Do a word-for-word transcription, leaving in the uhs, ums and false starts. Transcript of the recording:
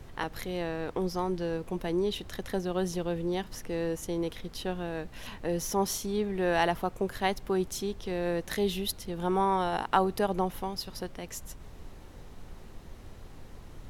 Après euh, onze ans de compagnie, je suis très très heureuse d'y revenir parce que c'est une écriture euh, euh, sensible, à la fois concrète, poétique, euh, très juste et vraiment euh, à hauteur d'enfant sur ce texte.